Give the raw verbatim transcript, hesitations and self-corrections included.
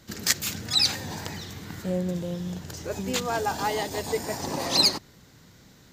Evident. Kati wala aya kasi kati.